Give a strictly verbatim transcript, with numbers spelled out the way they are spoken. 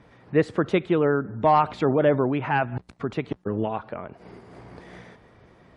this particular box or whatever we have this particular lock on.